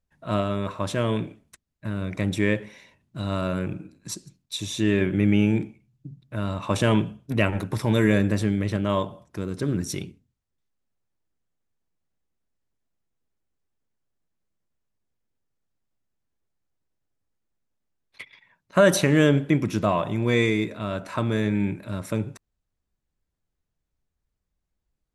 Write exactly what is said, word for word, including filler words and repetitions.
呃，好像呃，感觉呃，是就是明明呃，好像两个不同的人，但是没想到隔得这么的近。他的前任并不知道，因为呃，他们呃分